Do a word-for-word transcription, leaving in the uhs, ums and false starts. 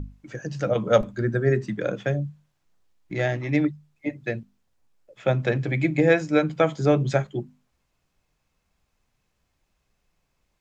في حته الابجريدابيلتي، فاهم؟ يعني ليميت جدا. فانت انت بتجيب جهاز لا انت تعرف تزود مساحته.